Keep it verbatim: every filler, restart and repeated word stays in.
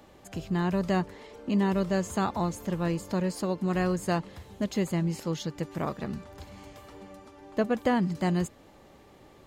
naroda i naroda sa ostrva iz Torresovog Moreuza, na čijoj zemlji slušate program. Dobar dan, danas